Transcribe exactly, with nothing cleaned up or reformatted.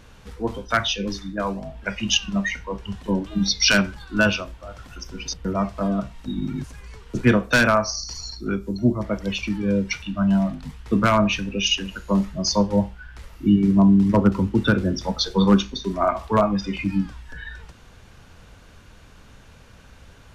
było to tak się rozwijało graficznie na przykład, no to był sprzęt leżał, tak, przez te wszystkie lata i dopiero teraz, po dwóch latach właściwie oczekiwania, dobrałem się wreszcie, że tak powiem, finansowo i mam nowy komputer, więc mogę sobie pozwolić po prostu na hulanie w tej chwili.